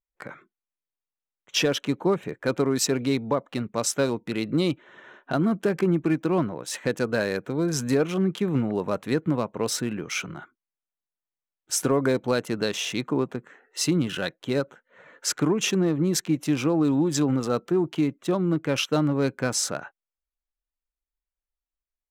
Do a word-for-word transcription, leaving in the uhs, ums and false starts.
К чашке кофе, которую Сергей Бабкин поставил перед ней, она так и не притронулась, хотя до этого сдержанно кивнула в ответ на вопросы Илюшина. Строгое платье до щиколоток, синий жакет, скрученная в низкий тяжелый узел на затылке темно-каштановая коса.